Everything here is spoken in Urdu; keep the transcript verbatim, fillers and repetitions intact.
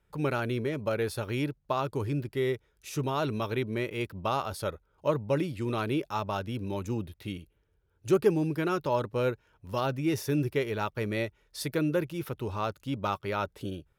حکمرانی میں برصغیر پاک و ہند کے شمال مغرب میں ایک بااثر اور بڑی یونانی آبادی موجود تھی، جو کہ ممکنہ طور پر وادئ سندھ کے علاقے میں سکندر کی فتوحات کی باقیات تھیں۔